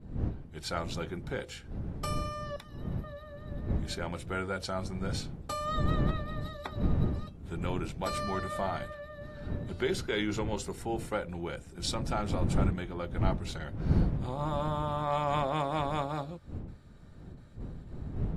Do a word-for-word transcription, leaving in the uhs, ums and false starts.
It sounds like in pitch. You see how much better that sounds than this? The note is much more defined. But basically, I use almost a full fret and width. And sometimes I'll try to make it like an opera singer. Ah.